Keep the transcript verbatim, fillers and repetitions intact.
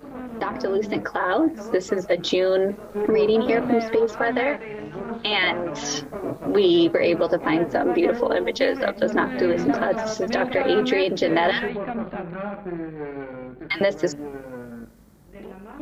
Noctilucent Clouds. This is a June reading here from Space Weather, and we were able to find some beautiful images of those noctilucent clouds. This is Doctor Adrian Janetta, and this is